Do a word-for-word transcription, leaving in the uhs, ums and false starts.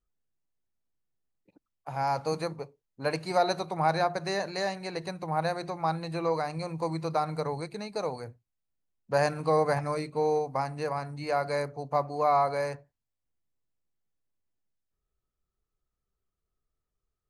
हाँ तो जब लड़की वाले तो तुम्हारे यहाँ पे दे ले आएंगे, लेकिन तुम्हारे यहाँ भी तो मान्य जो लोग आएंगे उनको भी तो दान करोगे कि नहीं करोगे? बहन को, बहनोई को, भांजे भांजी आ गए, फूफा बुआ आ गए।